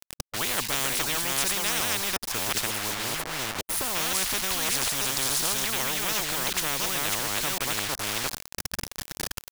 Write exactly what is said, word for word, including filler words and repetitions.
We are bound for the Emerald City now. So, if it pleases you to do so, you are welcome to travel in our company.